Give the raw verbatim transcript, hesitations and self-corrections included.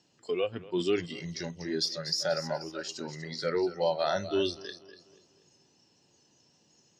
کلاه بزرگی این جمهوری اسلامی سر ما گذاشته و میگذاره و واقعا دزده.